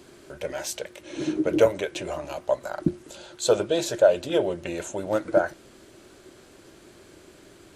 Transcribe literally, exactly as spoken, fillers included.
or domestic. But don't get too hung up on that. So the basic idea would be if we went back